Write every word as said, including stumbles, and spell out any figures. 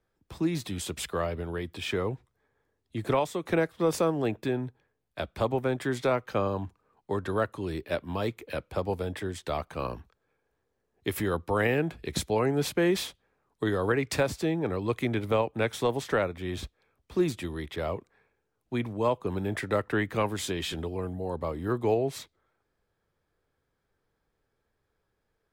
Please do subscribe and rate the show. You could also connect with us on LinkedIn at pebble ventures dot com or directly at mike at pebble ventures dot com. If you're a brand exploring the space or you're already testing and are looking to develop next-level strategies, please do reach out. We'd welcome an introductory conversation to learn more about your goals,